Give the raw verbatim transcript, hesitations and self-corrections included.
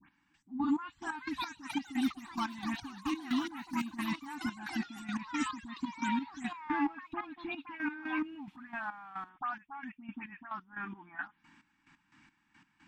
Urmați să afișați aceste liste foarte bine, nu ne se interesează dacă se remetește pe aceste liste, să vă spun sincer, nu prea tare, tare se interesează lumea.